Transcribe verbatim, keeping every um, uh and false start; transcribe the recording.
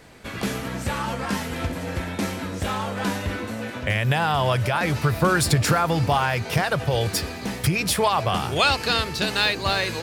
And now, a guy who prefers to travel by catapult, Pete Schwaba. Welcome to Nightlight